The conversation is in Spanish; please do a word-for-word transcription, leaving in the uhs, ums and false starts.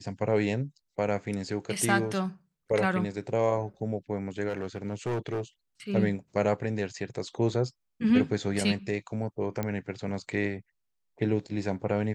utilizan para bien, para fines educativos, Exacto, para claro, fines de trabajo, como podemos llegarlo a hacer nosotros, sí. también para aprender ciertas cosas, pero Ujú, pues sí, obviamente como todo también hay personas que, que lo utilizan para